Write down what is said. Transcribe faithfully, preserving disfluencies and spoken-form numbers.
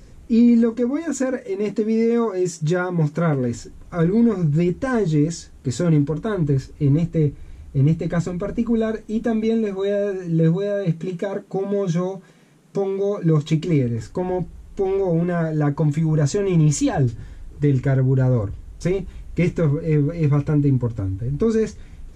Y lo que voy a hacer en este video es ya mostrarles algunos detalles que son importantes en este, en este caso en particular, y también les voy a, les voy a explicar cómo yo pongo los chiclieres, cómo pongo una, la configuración inicial del carburador, ¿sí? Que esto es, es bastante importante. Entonces,